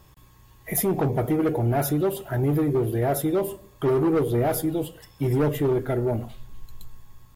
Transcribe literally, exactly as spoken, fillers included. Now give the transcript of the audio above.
Es incompatible con ácidos, anhídridos de ácidos, cloruros de ácidos y dióxido de carbono.